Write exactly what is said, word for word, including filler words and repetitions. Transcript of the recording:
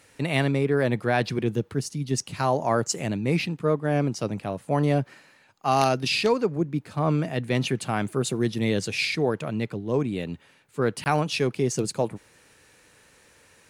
an animator and a graduate of the prestigious Cal Arts animation program in Southern California. Uh, the show that would become Adventure Time first originated as a short on Nickelodeon for a talent showcase that was called